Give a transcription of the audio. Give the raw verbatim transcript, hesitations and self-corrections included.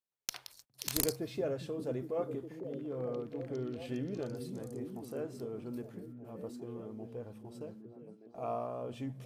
J'ai réfléchi à la chose à l'époque et puis euh, donc euh, j'ai eu la nationalité française, euh, je ne l'ai plus euh, parce que euh, mon père est français. Euh, j'ai eu